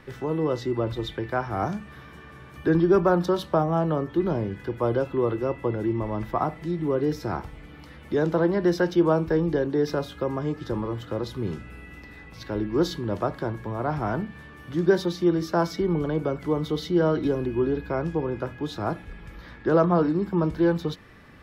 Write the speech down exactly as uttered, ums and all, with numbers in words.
evaluasi Bansos P K H dan juga Bansos Pangan Non-Tunai kepada keluarga penerima manfaat di dua desa, di antaranya Desa Cibanteng dan Desa Sukamahi, Kecamatan Sukaresmi, sekaligus mendapatkan pengarahan juga sosialisasi mengenai bantuan sosial yang digulirkan pemerintah pusat, dalam hal ini Kementerian Sosial